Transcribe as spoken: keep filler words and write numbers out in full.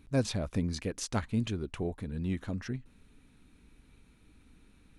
That's how things get stuck into the talk in a new country.